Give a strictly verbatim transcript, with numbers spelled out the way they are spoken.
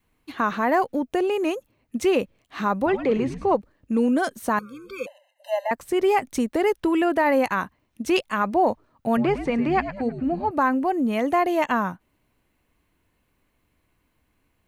ᱦᱟᱦᱟᱲᱟᱜ ᱩᱛᱟᱹᱨ ᱞᱤᱱᱟᱹᱧ ᱡᱮ ᱦᱟᱵᱚᱞ ᱴᱮᱞᱤᱥᱠᱳᱯ ᱱᱩᱱᱟᱹᱜ ᱥᱟᱺᱜᱤᱧ ᱨᱮ ᱜᱮᱞᱟᱠᱥᱤ ᱨᱮᱭᱟᱜ ᱪᱤᱛᱟᱹᱨᱮ ᱛᱩᱞᱟᱹᱣ ᱫᱟᱲᱮᱭᱟᱜᱼᱟ ᱡᱮ ᱟᱵᱚ ᱚᱸᱰᱮ ᱥᱮᱱ ᱨᱮᱭᱟᱜ ᱠᱩᱠᱢᱩ ᱦᱚᱸ ᱵᱟᱝ ᱵᱚᱱ ᱧᱮᱞ ᱫᱟᱲᱮᱭᱟᱜᱼᱟ ᱾